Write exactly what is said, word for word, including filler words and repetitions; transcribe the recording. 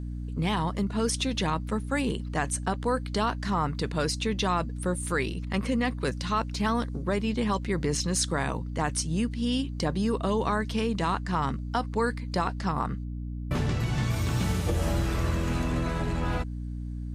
now and post your job for free. That's upwork dot com to post your job for free and connect with top talent ready to help your business grow. That's U P W O R K dot com, upwork dot com.